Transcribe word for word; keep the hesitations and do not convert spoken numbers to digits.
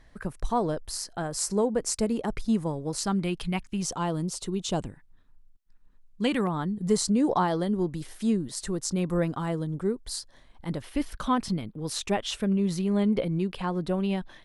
of polyps, a slow but steady upheaval will someday connect these islands to each other. Later on, this new island will be fused to its neighboring island groups, and a fifth continent will stretch from New Zealand and New Caledonia